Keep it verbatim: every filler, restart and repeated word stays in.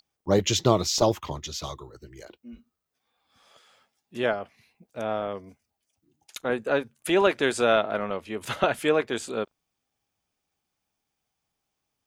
right? Just not a self-conscious algorithm yet. Yeah. Um, I, I feel like there's a, I don't know if you've, I feel like there's a